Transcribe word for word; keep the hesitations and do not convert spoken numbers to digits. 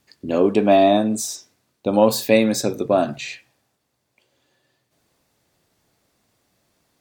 No demands. The most famous of the bunch.